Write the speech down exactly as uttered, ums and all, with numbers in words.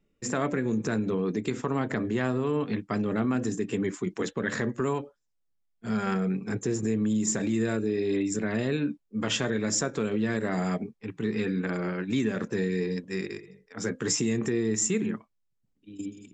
Estaba preguntando, ¿de qué forma ha cambiado el panorama desde que me fui? Pues, por ejemplo, ah, antes de mi salida de Israel, Bashar el-Assad todavía era el, pre- el, ah, líder de, de- o sea, el presidente sirio. Y